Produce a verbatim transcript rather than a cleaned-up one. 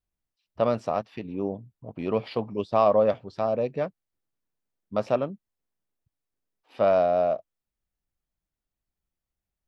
ثمان ساعات في اليوم وبيروح شغله ساعة رايح وساعة راجع مثلا. ف